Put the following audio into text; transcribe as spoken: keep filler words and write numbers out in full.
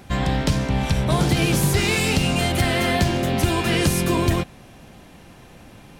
Und ich